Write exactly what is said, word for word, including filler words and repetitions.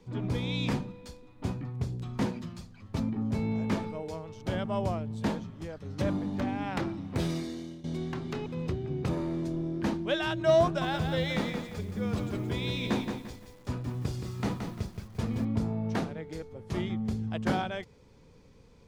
to me. Never once, never once has she ever let me down. Well, I know that lady's been good to me. Trying to get my feet, I try to